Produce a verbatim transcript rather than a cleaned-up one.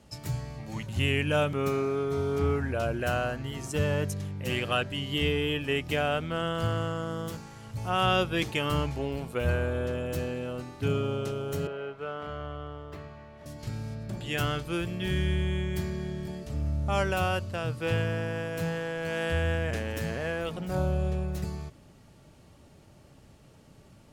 Mouiller la meule à l'anisette et rhabiller les gamins avec un bon verre de vin. Bienvenue à la taverne.